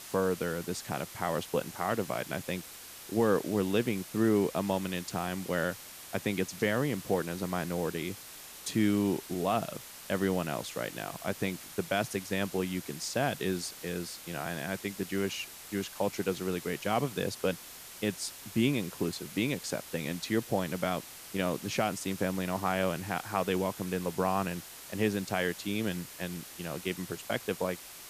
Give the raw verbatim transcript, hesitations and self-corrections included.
further this kind of power split and power divide. And I think we're we're living through a moment in time where I think it's very important as a minority to love everyone else right now. I think the best example you can set is is you know, and I think the Jewish Jewish culture does a really great job of this, but it's being inclusive, being accepting. And to your point about, you know, the Schottenstein family in Ohio and how, how they welcomed in LeBron and, and his entire team and, and, you know, gave him perspective, like